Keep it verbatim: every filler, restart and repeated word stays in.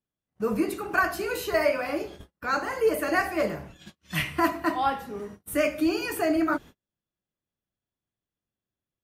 do vídeo com pratinho cheio, hein? Ficou uma delícia, né, filha? Ótimo. Sequinho, sem nenhuma...